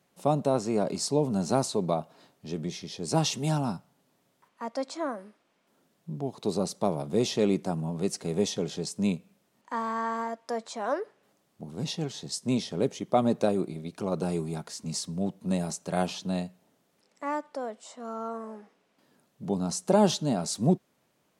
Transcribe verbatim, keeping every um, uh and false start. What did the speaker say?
Fantázia i slovná zásoba, že by šiše zašmiala. A to čo? Boh to zaspáva vešeli, tam ho veckej vešelšie sny. A to čo? Bo vešelšie sny še lepší pamätajú i vykladajú, jak sny smutné a strašné. A to čo? Bo na strašné a smutné